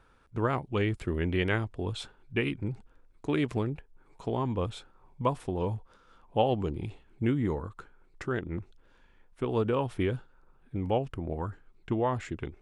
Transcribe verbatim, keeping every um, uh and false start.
The route lay through Indianapolis, Dayton, Cleveland, Columbus, Buffalo, Albany, New York, Trenton, Philadelphia, and Baltimore to Washington.